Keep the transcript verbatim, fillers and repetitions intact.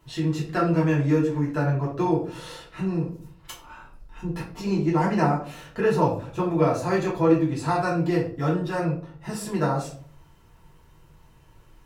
지금 집단 감염이 이어지고 있다는 것도 한, 한 특징이기도 합니다. 그래서 정부가 사회적 거리두기 사 단계 연장했습니다.